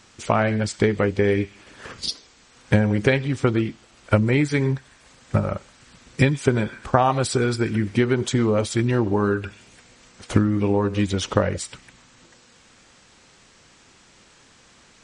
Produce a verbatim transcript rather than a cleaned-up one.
finding us day by day. And we thank you for the amazing, uh, infinite promises that you've given to us in your word through the Lord Jesus Christ.